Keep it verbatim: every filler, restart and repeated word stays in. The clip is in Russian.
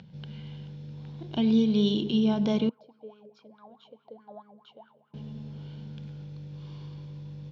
Лилии, я дарю тебе эти ночи ты нонче.